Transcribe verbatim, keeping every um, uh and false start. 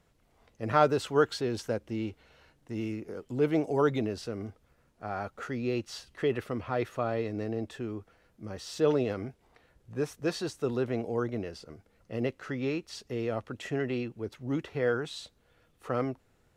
And how this works is that the, the living organism uh, creates, created from hyphae and then into mycelium, this, this is the living organism. And it creates an opportunity with root hairs from